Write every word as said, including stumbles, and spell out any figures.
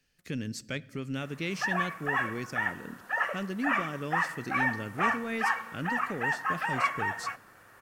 Inspector of Navigation at Waterways Ireland, and the new bylaws for the inland waterways and, of course, the houseboats.